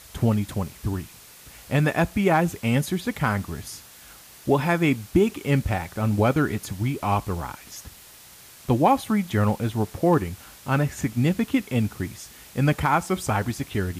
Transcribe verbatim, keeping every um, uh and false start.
twenty twenty-three. And the F B I's answers to Congress will have a big impact on whether it's reauthorized. The Wall Street Journal is reporting on a significant increase in the cost of cybersecurity